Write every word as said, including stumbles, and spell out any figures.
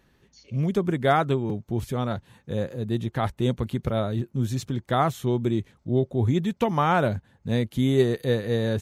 Muito obrigado por senhora é, dedicar tempo aqui para nos explicar sobre o ocorrido e tomara, né, que é, é,